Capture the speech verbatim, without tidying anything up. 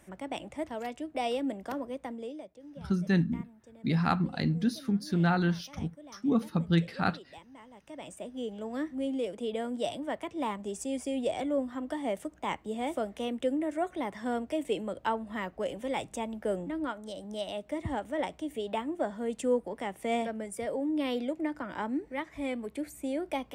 Mà các bạn thích. Thật ra trước đây á, mình có một cái tâm lý là trứng gà Präsidentin, wir haben ein dysfunktionales Strukturfabrikat. Các bạn sẽ ghiền luôn á. Nguyên liệu thì đơn giản và cách làm thì siêu siêu dễ luôn, không có hề phức tạp gì hết. Phần kem trứng nó rất là thơm, cái vị mật ong hòa quyện với lại chanh gừng, nó ngọt nhẹ nhẹ kết hợp với lại cái vị đắng và hơi chua của cà phê, và mình sẽ uống ngay lúc nó còn ấm, rắc thêm một chút xíu cacao